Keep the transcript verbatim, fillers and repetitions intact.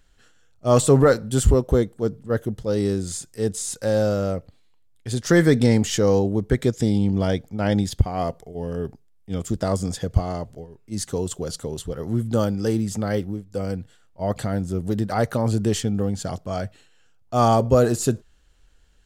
Uh, so re- just real quick, what Record Play is, it's uh it's a trivia game show. We pick a theme like nineties pop or, you know, two thousands hip hop or East Coast, West Coast, whatever. We've done Ladies Night. We've done all kinds of, we did Icons Edition during South by. Uh, but it's a